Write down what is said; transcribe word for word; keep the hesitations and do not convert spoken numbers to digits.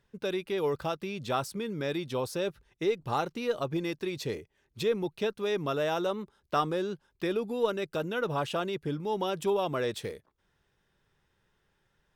તરીકે ઓળખાતી જાસ્મીન મેરી જોસેફ એક ભારતીય અભિનેત્રી છે જે મુખ્યત્વે મલયાલમ, તામિલ, તેલુગુ અને કન્નડ ભાષાની ફિલ્મોમાં જોવા મળે છે.